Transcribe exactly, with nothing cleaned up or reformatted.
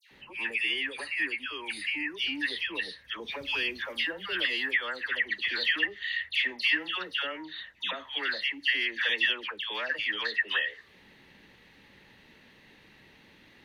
Increíble, casi de tipo de homicidio y lesiones, lo cual fue cambiando en la medida que avanzan las investigaciones, que entiendo están bajo el agente Carabineros Escobar y de nueve.